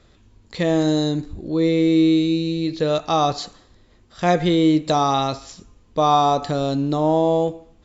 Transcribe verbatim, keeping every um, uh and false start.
Camp with us. Happy days, but no